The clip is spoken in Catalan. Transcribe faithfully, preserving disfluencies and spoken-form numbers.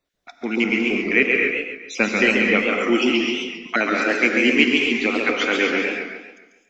Un límit concret s'entén lloc refugi per des d'aquest límit fins a la capçalera.